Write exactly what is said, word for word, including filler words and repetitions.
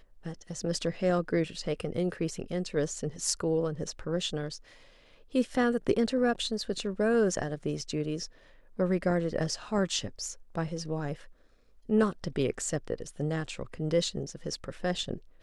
But as Mister Hale grew to take an increasing interest in his school and his parishioners, he found that the interruptions which arose out of these duties were regarded as hardships by his wife, not to be accepted as the natural conditions of his profession.